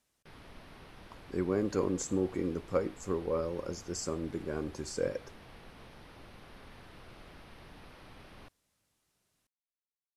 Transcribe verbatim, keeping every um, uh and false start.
They went on smoking the pipe for a while as the sun began to set.